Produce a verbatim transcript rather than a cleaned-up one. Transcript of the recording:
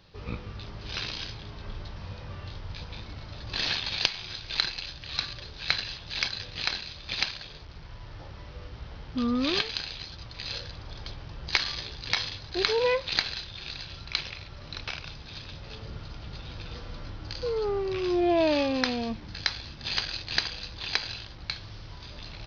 Hmm? Sige na. Hmm.